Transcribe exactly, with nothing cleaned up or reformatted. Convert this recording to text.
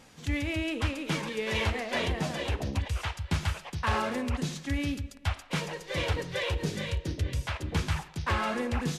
Street, yeah. Out in the street. In the street, the street, the street. Out in the